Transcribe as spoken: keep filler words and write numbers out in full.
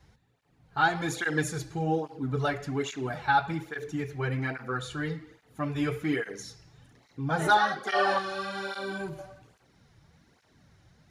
Hi, Mister and Missus Poole. We would like to wish you a happy fiftieth wedding anniversary from the Ophirs. Mazal Tov!